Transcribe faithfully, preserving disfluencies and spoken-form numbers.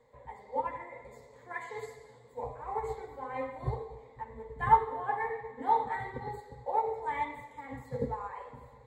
as water is precious for our survival, and without water, no animals or plants can survive.